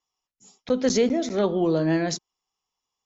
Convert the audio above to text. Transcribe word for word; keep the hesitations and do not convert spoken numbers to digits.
Totes elles regulen en aspectes